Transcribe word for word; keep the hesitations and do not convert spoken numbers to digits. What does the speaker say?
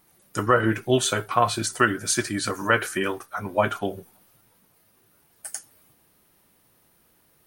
The road also passes through the cities of Redfield and Whitehall.